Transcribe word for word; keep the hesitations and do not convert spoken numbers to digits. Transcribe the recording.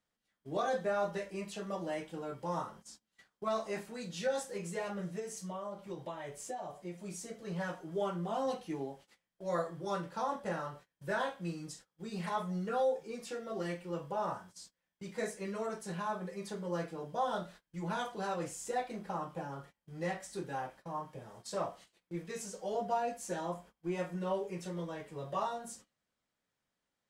What about the intermolecular bonds? Well, if we just examine this molecule by itself, if we simply have one molecule or one compound, that means we have no intermolecular bonds. Because in order to have an intermolecular bond, you have to have a second compound next to that compound. So, if this is all by itself, we have no intermolecular bonds.